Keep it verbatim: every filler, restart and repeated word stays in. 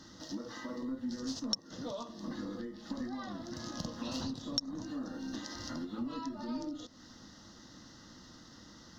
Left by the legendary soccer. Go. Until at age twenty-one, the prodigal son returned and was anointed the new